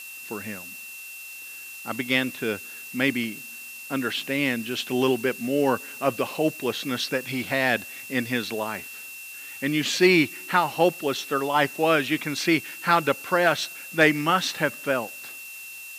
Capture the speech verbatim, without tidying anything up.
for him. I began to maybe understand just a little bit more of the hopelessness that he had in his life. And you see how hopeless their life was. You can see how depressed they must have felt.